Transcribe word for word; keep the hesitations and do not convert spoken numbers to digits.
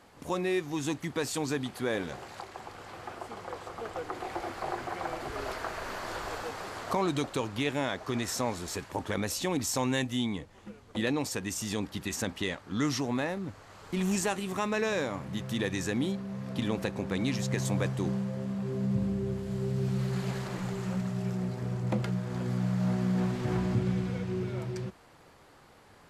Prenez vos occupations habituelles. Quand le docteur Guérin a connaissance de cette proclamation, il s'en indigne. Il annonce sa décision de quitter Saint-Pierre le jour même. « Il vous arrivera malheur », dit-il à des amis qui l'ont accompagné jusqu'à son bateau.